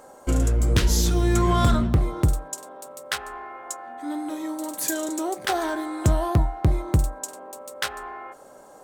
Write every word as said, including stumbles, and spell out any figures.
So you wanna be, and I know you won't tell nobody.